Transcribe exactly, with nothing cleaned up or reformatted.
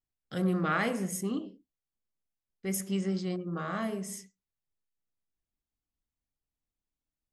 Animais, assim? Pesquisas de animais?